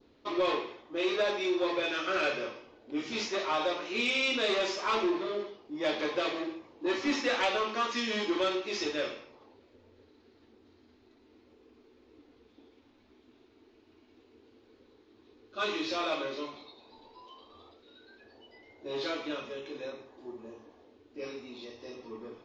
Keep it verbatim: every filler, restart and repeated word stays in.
ميلاد وبن آدم نفس آدم حين يسأله يقدم نفس آدم quand il lui demande il s'énerve. Quand je suis à la maison, les gens viennent avec leurs problèmes. Tel dit j'ai tel problème.